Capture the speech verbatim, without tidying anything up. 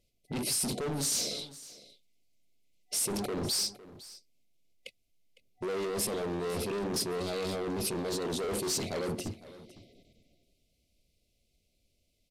في السيتكومز السيتكومز زي مثلا فريندز وهاي هاو ميت المذر ذا اوفيس الحاجات دي.